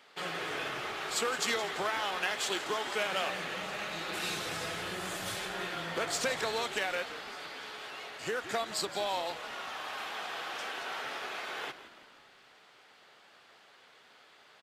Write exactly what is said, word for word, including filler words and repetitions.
Sergio Brown actually broke that up. Let's take a look at it. Here comes the ball.